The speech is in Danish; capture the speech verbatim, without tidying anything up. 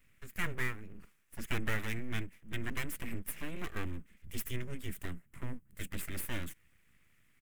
Så skal han bare, så skal han bare ringe, men, men hvordan skal han tale om de stigende udgifter på det specialiserede